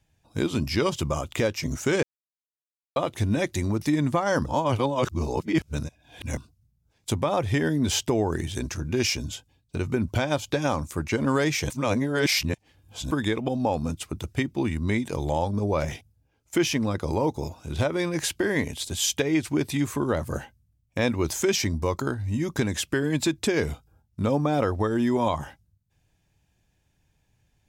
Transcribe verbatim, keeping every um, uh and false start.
isn't just about catching fish. It's about connecting with the environment. It's about hearing the stories and traditions that have been passed down for generations. Unforgettable moments with the people you meet along the way. Fishing like a local is having an experience that stays with you forever. And with Fishing Booker, you can experience it too, no matter where you are.